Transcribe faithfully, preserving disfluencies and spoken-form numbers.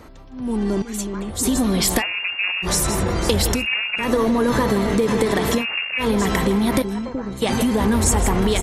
Mundo más inmersivo está. Estudiado homologado de integración en la Academia Te y ayúdanos a cambiar.